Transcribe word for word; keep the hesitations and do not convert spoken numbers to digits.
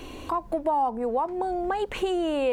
ก็กูบอกอยู่ว่ามึงไม่ผิด